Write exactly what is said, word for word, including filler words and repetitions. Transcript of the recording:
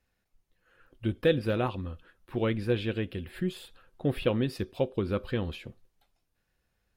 De telles alarmes, pour exagérées qu'elles fussent, confirmaient ses propres appréhensions.